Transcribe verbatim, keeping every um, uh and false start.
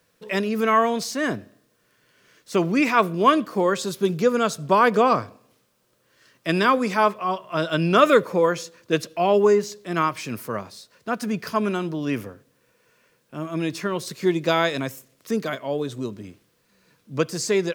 and even our own sin. So we have one course that's been given us by God. And now we have a, a, another course that's always an option for us, not to become an unbeliever. I'm an eternal security guy, and I th- think I always will be. But to say that